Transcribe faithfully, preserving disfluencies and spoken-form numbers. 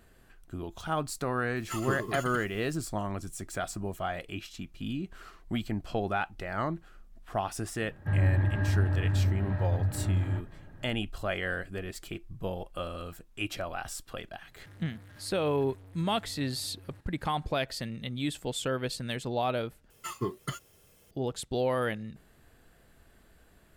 Google Cloud Storage, wherever it is, as long as it's accessible via H T T P, we can pull that down, process it, and ensure that it's streamable to any player that is capable of H L S playback. Hmm. So Mux is a pretty complex and, and useful service, and there's a lot of we'll explore and